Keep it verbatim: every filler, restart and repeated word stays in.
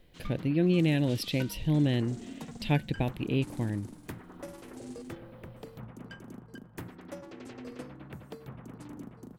The Jungian analyst James Hillman talked about the acorn.